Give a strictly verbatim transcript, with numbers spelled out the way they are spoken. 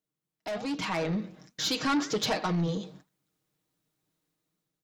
Every time she comes to check on me.